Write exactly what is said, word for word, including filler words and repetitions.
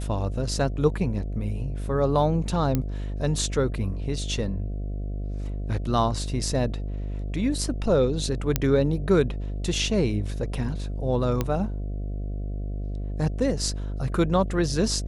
Father sat looking at me for a long time and stroking his chin. At last he said, "Do you suppose it would do any good to shave the cat all over?" At this I could not resist